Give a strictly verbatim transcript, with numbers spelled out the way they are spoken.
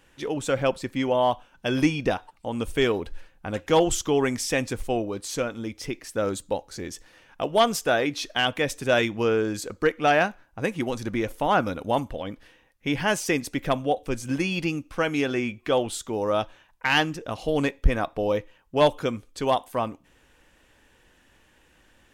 It also helps if you are a leader on the field, and a goal-scoring centre forward certainly ticks those boxes. At one stage, our guest today was a bricklayer. I think he wanted to be a fireman at one point. He has since become Watford's leading Premier League goal scorer and a Hornet pin-up boy. Welcome to Up Front.